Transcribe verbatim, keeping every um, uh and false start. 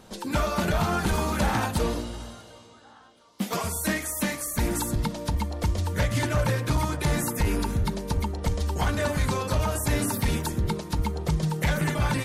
Noro Durato. For six six six. Make you know they do this thing. One day we go go six feet. Everybody.